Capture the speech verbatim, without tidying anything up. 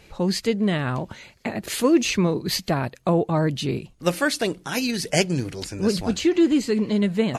Posted now at food schmooze dot org. The first thing, I use egg noodles in this would, one. Would you do these in, in advance?